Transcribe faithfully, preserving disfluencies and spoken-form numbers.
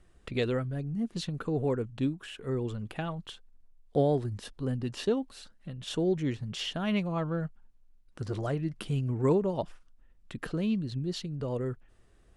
Together a magnificent cohort of dukes, earls, and counts, all in splendid silks, and soldiers in shining armor, the delighted king rode off to claim his missing daughter